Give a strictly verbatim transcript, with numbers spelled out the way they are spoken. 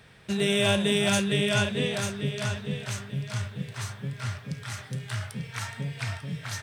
Ali Ali Ali Ali Ali Ali